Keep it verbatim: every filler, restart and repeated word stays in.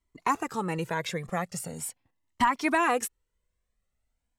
ethical manufacturing practices. Pack your bags.